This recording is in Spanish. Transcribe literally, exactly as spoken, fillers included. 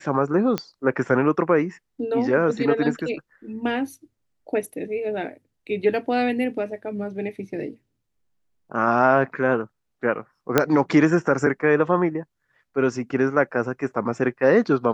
está más lejos, la que está en el otro país. Y No, ya, así no pusieron la tienes que estar. que más cueste, ¿sí? O sea, que yo la pueda vender y pueda sacar más beneficio de ella. Ah, claro, claro. O sea, no quieres estar cerca de la familia, pero sí quieres la casa que está más cerca de ellos. Va